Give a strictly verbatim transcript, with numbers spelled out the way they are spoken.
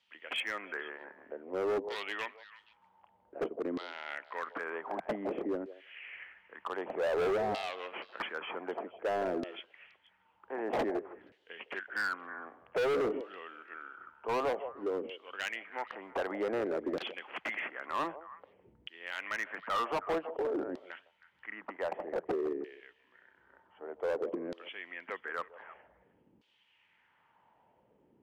aplicación de, del nuevo código, la Suprema Corte de Justicia, el Colegio de Abogados, la Asociación de Fiscales, es decir, este, um, todos, los, los, todos los, los organismos que intervienen en la aplicación de justicia, ¿no? Que han manifestado su apoyo con las críticas, este, sobre todo a cuestiones de procedimiento, pero